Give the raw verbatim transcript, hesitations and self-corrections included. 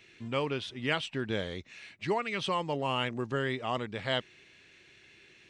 notice yesterday. Joining us on the line, we're very honored to have